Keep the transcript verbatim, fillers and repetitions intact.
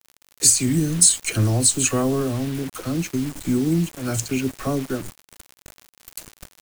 Students can also travel around the country during and after the program.